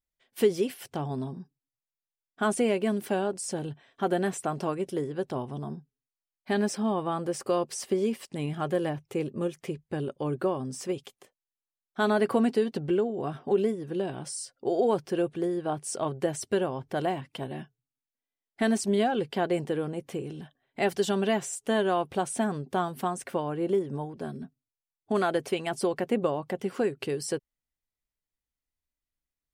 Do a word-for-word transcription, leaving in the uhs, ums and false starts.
Förgifta honom. Hans egen födsel hade nästan tagit livet av honom. Hennes havandeskapsförgiftning hade lett till multipel organsvikt. Han hade kommit ut blå och livlös och återupplivats av desperata läkare. Hennes mjölk hade inte runnit till, eftersom rester av placentan fanns kvar i livmodern. Hon hade tvingats åka tillbaka till sjukhuset